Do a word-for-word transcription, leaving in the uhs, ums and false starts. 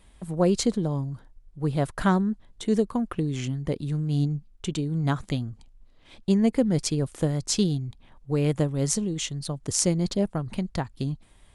have waited long, we have come to the conclusion that you mean to do nothing. In the Committee of thirteen, where the resolutions of the Senator from Kentucky